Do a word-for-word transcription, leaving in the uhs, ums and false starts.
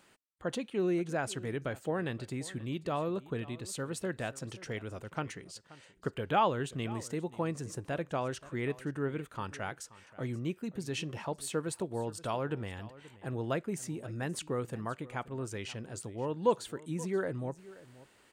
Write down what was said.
particularly exacerbated by foreign entities who need dollar liquidity to service their debts and to trade with other countries. Crypto dollars, namely stablecoins and synthetic dollars created through derivative contracts, are uniquely positioned to help service the world's dollar demand and will likely see immense growth in market capitalization as the world looks for easier and more